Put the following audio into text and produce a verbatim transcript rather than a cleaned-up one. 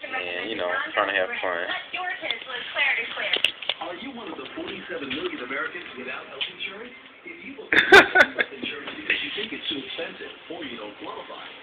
and, you know, trying to have fun. Are you one of the forty-seven million Americans without health insurance? If you look at health insurance because you think it's too expensive or you don't qualify,